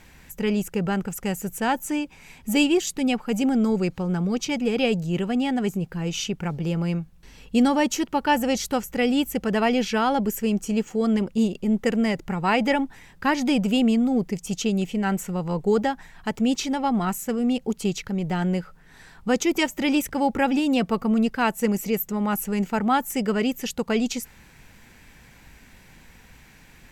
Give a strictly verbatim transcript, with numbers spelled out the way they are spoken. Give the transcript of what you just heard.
Австралийской банковской ассоциации, заявив, что необходимы новые полномочия для реагирования на возникающие проблемы. И новый отчет показывает, что австралийцы подавали жалобы своим телефонным и интернет-провайдерам каждые две минуты в течение финансового года, отмеченного массовыми утечками данных. В отчете Австралийского управления по коммуникациям и средствам массовой информации говорится, что количество